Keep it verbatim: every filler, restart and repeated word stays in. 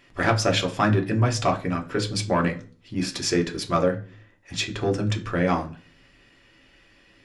"Perhaps I shall find it in my stocking on Christmas morning," he used to say to his mother, and she told him to pray on.